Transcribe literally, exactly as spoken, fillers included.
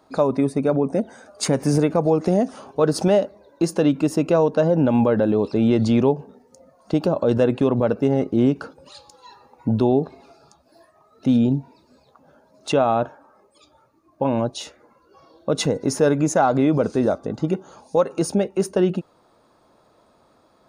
रेखा होती है उसे क्या बोलते हैं, क्षैतिज रेखा बोलते हैं। और इसमें इस तरीके से क्या होता है, नंबर डले होते हैं, ये जीरो, ठीक है, और इधर की ओर बढ़ते हैं एक, दो, तीन, चार, पाँच और छः, इस तरीके से आगे भी बढ़ते जाते हैं, ठीक है। और इसमें इस तरीके